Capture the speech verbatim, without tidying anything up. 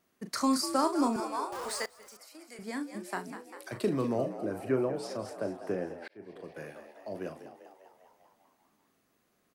se transforme en moment où cette petite fille devient une femme. À quel moment la violence s'installe-t-elle chez votre père envers vous ?